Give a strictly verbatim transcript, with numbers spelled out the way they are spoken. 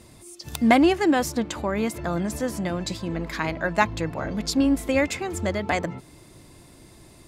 Many of the most notorious illnesses known to humankind are vector-borne, which means they are transmitted by the